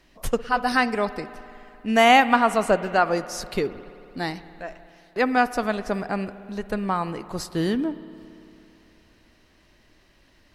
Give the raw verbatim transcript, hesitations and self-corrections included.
Hade han gråtit? Nej, men han sa så här, det där var ju inte så kul. Nej. Nej. Jag möts av en, liksom, en liten man i kostym.